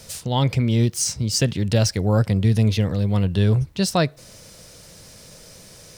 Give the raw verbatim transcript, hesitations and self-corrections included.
long commutes, you sit at your desk at work and do things you don't really want to do. Just like